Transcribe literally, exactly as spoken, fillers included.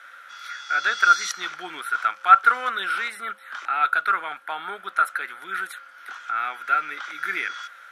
Дает различные бонусы, там патроны, жизни, которые вам помогут, так сказать, выжить в данной игре.